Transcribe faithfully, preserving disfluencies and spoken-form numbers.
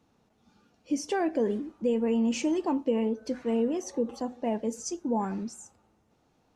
Historically, they were initially compared to various groups of parasitic worms.